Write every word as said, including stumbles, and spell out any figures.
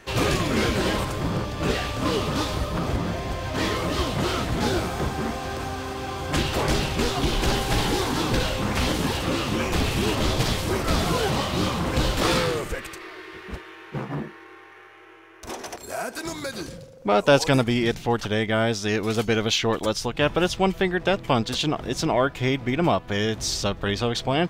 But that's gonna be it for today, guys. It was a bit of a short Let's Look At, but it's One Finger Death Punch. It's an, it's an arcade beat 'em up. It's uh, pretty self-explanatory.